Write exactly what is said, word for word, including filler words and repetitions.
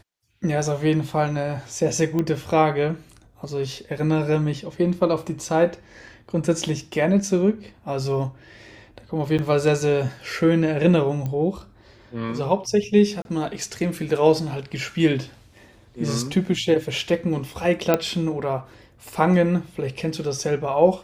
Ja, ist auf jeden Fall eine sehr, sehr gute Frage. Also ich erinnere mich auf jeden Fall auf die Zeit grundsätzlich gerne zurück. Also da kommen auf jeden Fall sehr, sehr schöne Erinnerungen hoch. Also Mhm. hauptsächlich hat man extrem viel draußen halt gespielt. Dieses Mhm. typische Verstecken und Freiklatschen oder Fangen, vielleicht kennst du das selber auch.